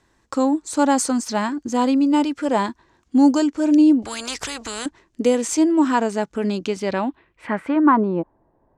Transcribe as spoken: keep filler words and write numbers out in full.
खौ सरासनस्रा जारिमिनारिफोरा मुगलफोरनि बयनिख्रुइबो देरसिन महाराजाफोरनि गेजेराव सासे मानियो।